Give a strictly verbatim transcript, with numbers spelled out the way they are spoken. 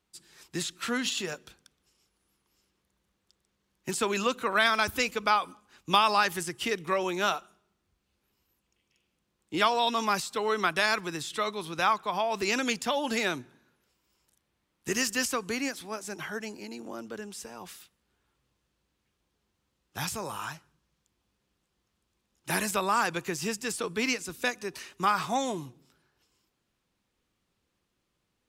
this cruise ship. And so we look around, I think about my life as a kid growing up. Y'all all know my story. My dad with his struggles with alcohol. The enemy told him that his disobedience wasn't hurting anyone but himself. That's a lie. That is a lie, because his disobedience affected my home.